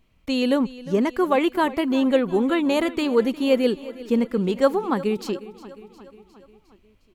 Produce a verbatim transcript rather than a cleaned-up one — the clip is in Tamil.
த்தியிலும் எனக்கு வழிகாட்ட நீங்கள் உங்கள் நேரத்தை ஒதுக்கியதில் எனக்கு மிகவும் மகிழ்ச்சி.